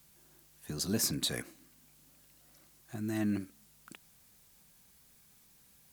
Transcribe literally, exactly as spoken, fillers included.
feels listened to. And then